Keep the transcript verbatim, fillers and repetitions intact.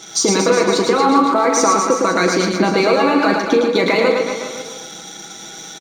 Läksime praegused jaama kaheksa aastat tagasi, nad ei ole veel katki ja käivad